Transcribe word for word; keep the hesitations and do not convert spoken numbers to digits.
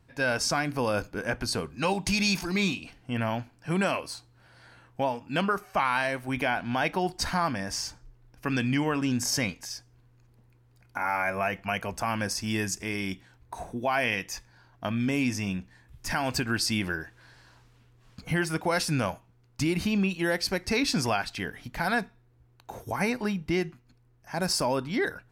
Uh, Seinfeld episode, no T D for me, you know, who knows? Well, number five, we got Michael Thomas from the New Orleans Saints. I like Michael Thomas. He is a quiet, amazing, talented receiver. Here's the question, though. Did he meet your expectations last year? He kind of quietly did, had a solid year.